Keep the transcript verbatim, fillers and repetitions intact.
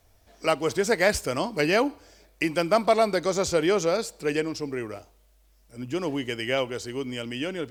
La qüestió és aquesta, no? Veieu? Intentant parlar de coses serioses, traient un somriure. Jo no vull que digueu que ha sigut ni el millor ni el